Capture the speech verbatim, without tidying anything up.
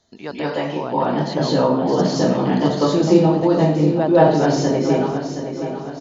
jotenkin koen, että se on mulle semmoinen, että koska siinä on kuitenkin hyötyvässä, niin siinä on